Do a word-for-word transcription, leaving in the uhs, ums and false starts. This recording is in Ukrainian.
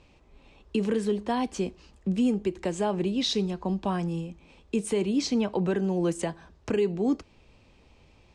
І в результаті він підказав рішення компанії, і це рішення обернулося прибутком.